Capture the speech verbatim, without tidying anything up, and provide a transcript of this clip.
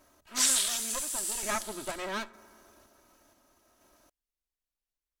ทางโรงแรมมีรถไปส่งด้วยนะครับคุณสนใจไหมฮะ